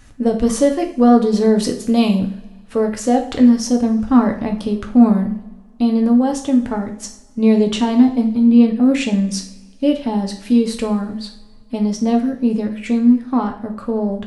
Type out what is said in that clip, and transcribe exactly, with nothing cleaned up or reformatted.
The Pacific well deserves its name, for except in the southern part at Cape Horn, and in the western parts, near the China and Indian Oceans, it has few storms, and is never either extremely hot or cold.